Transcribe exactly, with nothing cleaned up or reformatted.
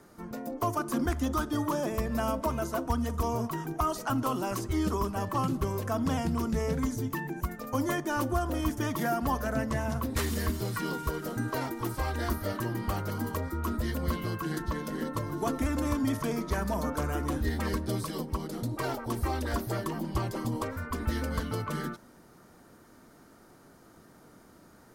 Over to make you go the way na bonus upon you go. Pounds and dollars, euro na bundle kamenu ne rizi. Onye ga gwa mi ife ji amogaranya. Ndine ndozi obodo ndako fane fenu mmado. Ndi mwelo bejele ego. Wakene mi ife ji amogaranya. Ndine ndozi obodo ndako fane fenu mmado.